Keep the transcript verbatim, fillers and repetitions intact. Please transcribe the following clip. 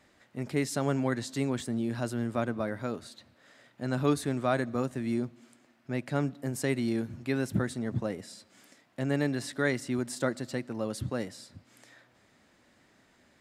in case someone more distinguished than you has been invited by your host. And the host who invited both of you may come and say to you, give this person your place. And then in disgrace, he would start to take the lowest place.